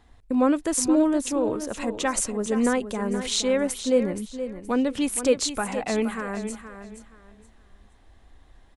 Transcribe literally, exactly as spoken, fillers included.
In one of the smaller drawers of her dresser was a nightgown of sheerest linen, wonderfully stitched by her own hand.